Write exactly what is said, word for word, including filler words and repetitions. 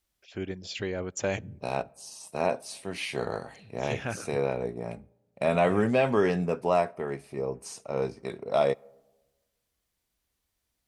Food industry, I would say. That's that's for sure. Yeah, I can Yeah. say that again. And I Yeah. remember in the blackberry fields, I was I